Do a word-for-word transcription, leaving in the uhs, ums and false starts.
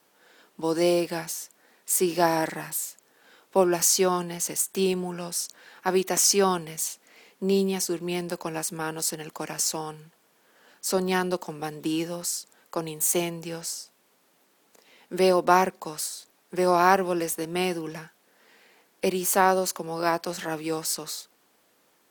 bodegas, cigarras, poblaciones, estímulos, habitaciones, niñas durmiendo con las manos en el corazón, soñando con bandidos, con incendios. Veo barcos, veo árboles de médula, erizados como gatos rabiosos.